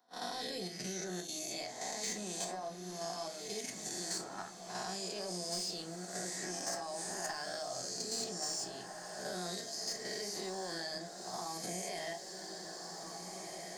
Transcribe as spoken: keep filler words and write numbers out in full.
啊，对，就是也需要用到基础啊，一个模型是比较复杂的机器模型，嗯，所以我们啊，并且。